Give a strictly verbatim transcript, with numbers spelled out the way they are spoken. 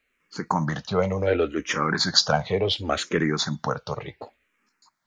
Se convirtió en uno de los luchadores extranjeros más queridos en Puerto Rico.